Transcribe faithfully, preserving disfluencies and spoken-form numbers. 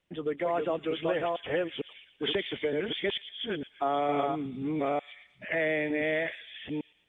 to the guys I've just left have the sex offenders, um, uh, and uh,